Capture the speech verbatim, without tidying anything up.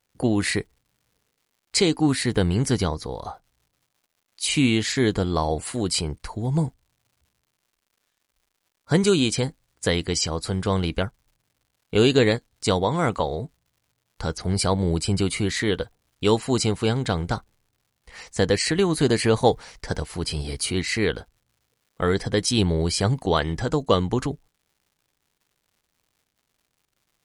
故事，这故事的名字叫做去世的老父亲托梦。很久以前，在一个小村庄里边，有一个人叫王二狗，他从小母亲就去世了，由父亲抚养长大。在他十六岁的时候，他的父亲也去世了，而他的继母想管他都管不住。